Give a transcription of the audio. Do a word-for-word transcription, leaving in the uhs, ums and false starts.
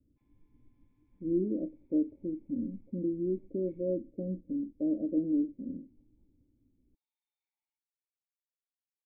Re-exportation can be used to avoid sanctions by other nations.